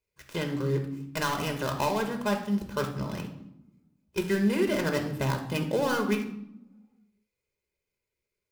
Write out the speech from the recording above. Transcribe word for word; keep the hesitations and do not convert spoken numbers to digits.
gym group, and I'll answer all of your questions personally. If you're new to intermittent fasting or re-